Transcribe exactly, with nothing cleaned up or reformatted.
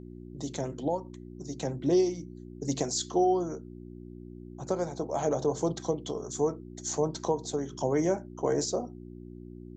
they can block, they can play, they can score. اعتقد هتبقى حلوه، هتبقى فرونت كورت فرونت فرونت كورت سوري قويه كويسه.